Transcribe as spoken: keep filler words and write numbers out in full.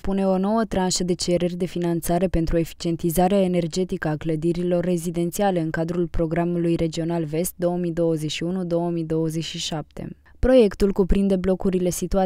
pune o nouă tranșă de cereri de finanțare pentru eficientizarea energetică a clădirilor rezidențiale în cadrul Programului Regional Vest două mii douăzeci și unu două mii douăzeci și șapte. Proiectul cuprinde blocurile situate